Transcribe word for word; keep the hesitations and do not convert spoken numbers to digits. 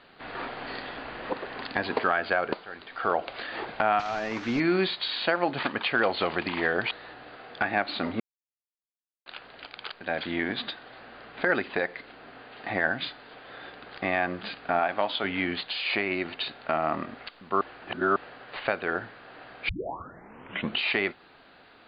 As it dries out, it's starting to curl. Uh, I've used several different materials over the years. I have some here that I've used, fairly thick hairs, and uh, I've also used shaved um, bird feather, shaved